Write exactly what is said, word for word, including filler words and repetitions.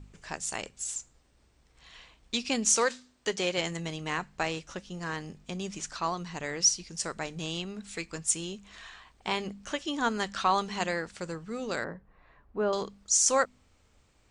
cut sites. You can sort the data in the Minimap by clicking on any of these column headers. You can sort by name, frequency, and clicking on the column header for the ruler will sort